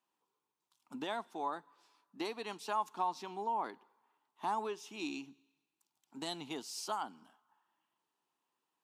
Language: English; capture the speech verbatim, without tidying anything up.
Therefore, David himself calls him Lord. How is he then his son?